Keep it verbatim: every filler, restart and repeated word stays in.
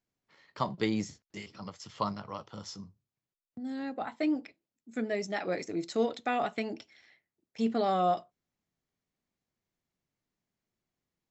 can't be easy kind of to find that right person. No, but I think from those networks that we've talked about, I think people are